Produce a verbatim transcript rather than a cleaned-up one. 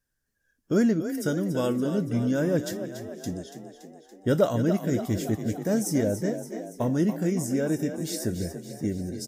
Böyle bir kıtanın varlığını dünyaya açık kişidir. Ya da Amerika'yı keşfetmekten ziyade Amerika'yı ziyaret etmiştir de diyebiliriz.